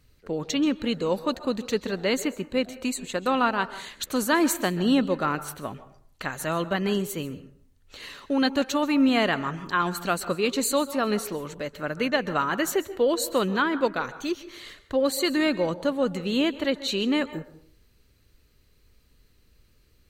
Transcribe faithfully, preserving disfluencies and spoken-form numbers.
Počinje pri dohotku od četrdeset pet tisuća dolara, što zaista nije bogatstvo, kazao Albanese. Unatoč ovim mjerama, Australsko vijeće socijalne službe tvrdi da dvadeset posto najbogatijih posjeduje gotovo dvije trećine u